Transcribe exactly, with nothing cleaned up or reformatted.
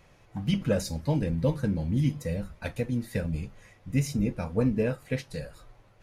Biplace en tandem d'entraînement militaire à cabine fermée, dessiné par Wender Flechter.